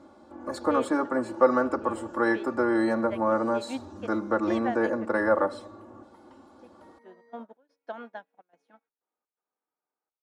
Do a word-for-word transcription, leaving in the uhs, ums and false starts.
Es conocido principalmente por sus proyectos de viviendas modernas del Berlín de entreguerras.